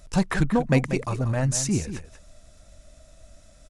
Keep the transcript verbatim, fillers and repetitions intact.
I could not make the other man see it.